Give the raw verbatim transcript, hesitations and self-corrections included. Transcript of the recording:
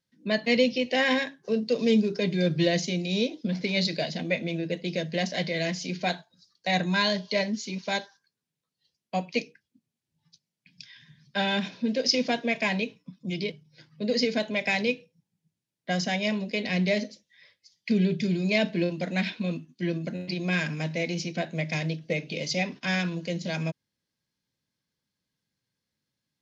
Materi kita untuk minggu ke dua belas ini, mestinya juga sampai minggu ke tiga belas adalah sifat termal dan sifat optik. Uh, untuk sifat mekanik, jadi untuk sifat mekanik, rasanya mungkin Anda dulu-dulunya belum pernah mem, belum menerima materi sifat mekanik baik di S M A, mungkin selama